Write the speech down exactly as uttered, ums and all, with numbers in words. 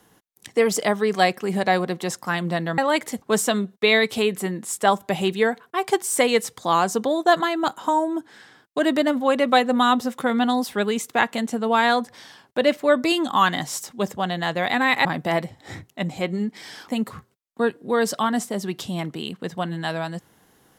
There's every likelihood I would have just climbed under. I liked with some barricades and stealth behavior. I could say it's plausible that my home would have been avoided by the mobs of criminals released back into the wild. But if we're being honest with one another, and I, my bed and hidden, I think we're we're as honest as we can be with one another on this.